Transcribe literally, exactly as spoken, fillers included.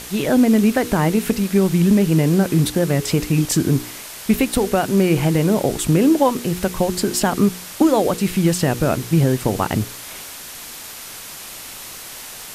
Men alligevel dejligt, fordi vi var vilde med hinanden og ønskede at være tæt hele tiden. Vi fik to børn med halvandet års mellemrum efter kort tid sammen, ud over de fire særbørn, vi havde i forvejen.